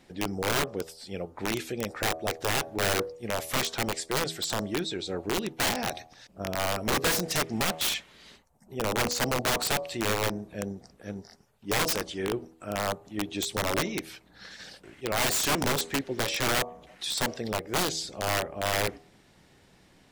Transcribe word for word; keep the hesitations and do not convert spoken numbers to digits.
do more with, you know, griefing and crap like that, where, you know, a first-time experience for some users are really bad. Uh, I mean, it doesn't take much, you know, when someone walks up to you and, and, and yells at you, uh, you just want to leave. You know, I assume most people that show up to something like this are, are